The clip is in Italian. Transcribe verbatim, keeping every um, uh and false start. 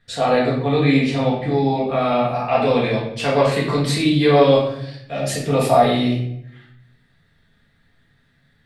Sale con colori diciamo più eh, ad olio. C'è qualche consiglio eh, se tu lo fai?